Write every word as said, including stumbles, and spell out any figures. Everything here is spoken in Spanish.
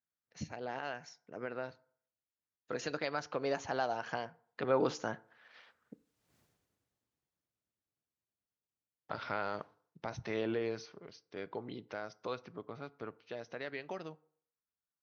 Saladas, la verdad. Pero siento que hay más comida salada, ajá, que me gusta. Ajá, pasteles, este, gomitas, todo este tipo de cosas, pero pues ya estaría bien gordo.